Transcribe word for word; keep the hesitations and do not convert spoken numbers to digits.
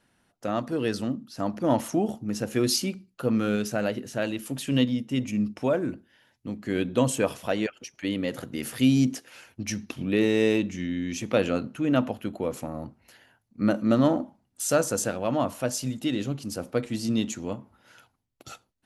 Tu as un peu raison, c'est un peu un four, mais ça fait aussi comme, heu, ça a la ça a les fonctionnalités d'une poêle. Donc, heu, dans ce air fryer, tu peux y mettre des frites, du poulet, du je sais pas, genre tout et n'importe quoi. Enfin, ma maintenant, ça, ça sert vraiment à faciliter les gens qui ne savent pas cuisiner, tu vois?